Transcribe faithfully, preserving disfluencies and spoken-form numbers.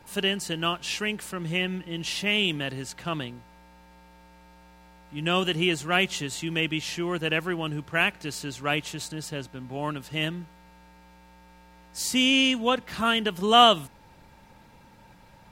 confidence and not shrink from him in shame at his coming. You know that he is righteous. You may be sure that everyone who practices righteousness has been born of him. See what kind of love